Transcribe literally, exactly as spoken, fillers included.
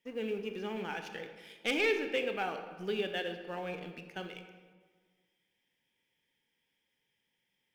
He couldn't even keep his own lies straight. And here's the thing about Leah that is growing and becoming.